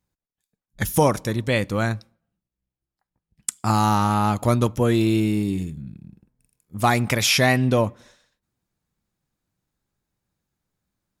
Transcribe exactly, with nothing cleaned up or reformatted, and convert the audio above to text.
è forte, ripeto, eh. Ah, quando poi va in crescendo.